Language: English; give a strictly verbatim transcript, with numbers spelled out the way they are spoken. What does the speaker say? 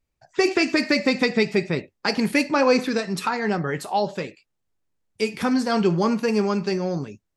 Fake, fake, fake, fake, fake, fake, fake, fake, fake. I can fake my way through that entire number. It's all fake. It comes down to one thing and one thing only.